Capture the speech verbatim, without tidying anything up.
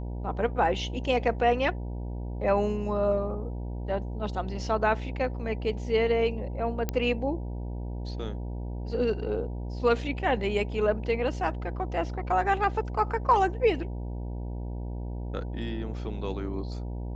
lá para baixo. E quem é que apanha? É um... Uh, nós estamos em South África, como é que é dizer? É, é uma tribo uh, sul-africana. E aquilo é muito engraçado porque acontece com aquela garrafa de Coca-Cola de vidro. Ah, e um filme de Hollywood.